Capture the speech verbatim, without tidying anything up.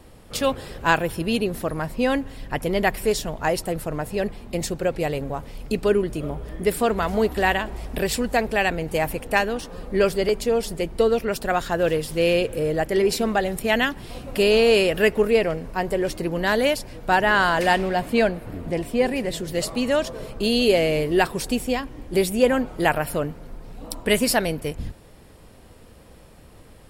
a recibir información, a tener acceso a esta información en su propia lengua. Y por último, de forma muy clara, resultan claramente afectados los derechos de todos los trabajadores de eh, la televisión valenciana que recurrieron ante los tribunales para la anulación del cierre y de sus despidos y eh, la justicia les dieron la razón. Precisamente